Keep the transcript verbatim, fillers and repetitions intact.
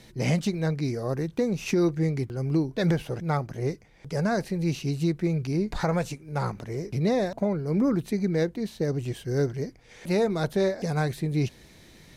렌칭 난기 어리땡 쇼핑기 럼루 템베서 남브레 게나 신지 시지핑기 파르마직 남브레 이네 콩 럼루를 쓰기 맵디 세브지 서브레 제 마체 게나 신지